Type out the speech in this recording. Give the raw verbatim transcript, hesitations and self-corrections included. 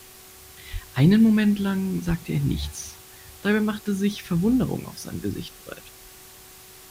Einen Moment lang sagte er nichts, dabei machte sich Verwunderung auf seinem Gesicht breit.